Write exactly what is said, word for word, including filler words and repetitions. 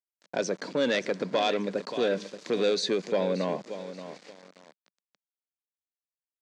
as a clinic at the bottom of the cliff for those who have fallen off.